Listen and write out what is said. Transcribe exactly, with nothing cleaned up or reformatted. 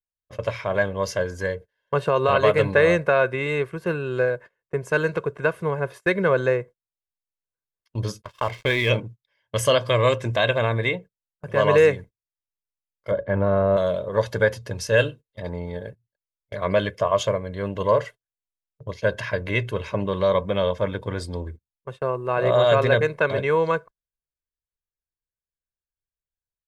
فتحها عليا من واسع ازاي. ما شاء الله انا عليك، بعد انت ايه، ما انت دي فلوس التمثال اللي انت كنت دفنه واحنا في السجن ولا ايه؟ بز... حرفيا. بس انا قررت، انت عارف انا اعمل ايه؟ والله هتعمل ايه؟ العظيم. انا رحت بعت التمثال يعني، عمل لي بتاع عشرة مليون دولار، وطلعت حجيت والحمد لله ربنا غفر لي كل ذنوبي. ما شاء الله عليك، ما آه، شاء الله ادينا عليك، ب... انت من يومك